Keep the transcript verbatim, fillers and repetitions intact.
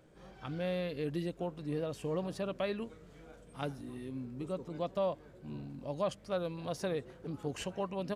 आम ADJ court दुई हजार षोह मसीह पाइलु। आज विगत गत अगस्त मसरे फोक्सो कोर्ट